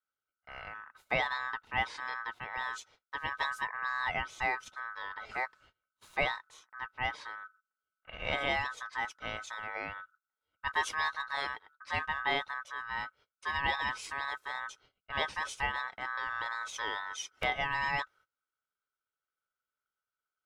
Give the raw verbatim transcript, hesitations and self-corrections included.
um, feeling depression and different ways, different things that uh, yourselves can do to help fight depression. Here is a test case in the room. But this rather than jumping back into the, to the regular swing of things, eventually starting in the mini-series. Get your eye